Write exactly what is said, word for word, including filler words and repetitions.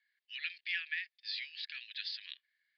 Olympia میں زیوس کا مجسمہ